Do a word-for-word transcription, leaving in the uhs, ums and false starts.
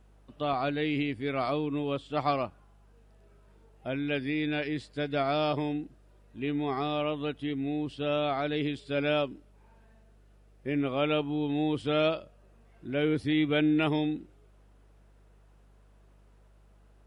عليه فرعون والسحرة الذين استدعاهم لمعارضة موسى عليه السلام. إن غلبوا موسى ليثيبنهم